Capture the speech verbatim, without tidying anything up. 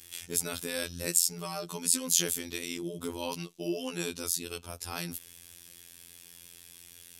ist nach der letzten Wahl Kommissionschefin der E U geworden, ohne dass ihre Parteien